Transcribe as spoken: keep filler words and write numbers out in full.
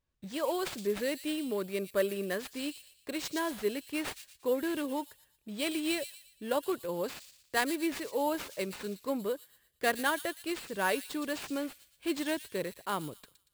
یہِ اوس بذٲتی مودین پلی نزدیٖک کرشنا ضلعہٕ کِس کوڈوروہُک ییٚلہِ یہِ لۄکُٹ اوس تَمہِ وِزِ اوس أمۍ سُنٛد كُمبہٕ کرناٹک کِس رائچورَس منٛز ہجرت کٔرِتھ آمُت۔